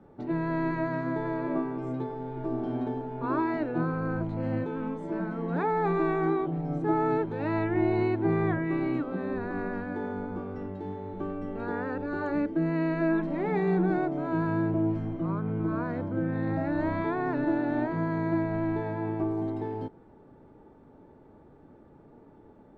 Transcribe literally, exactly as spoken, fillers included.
I loved him so well, so very, very well, that I built him a berth on my breast.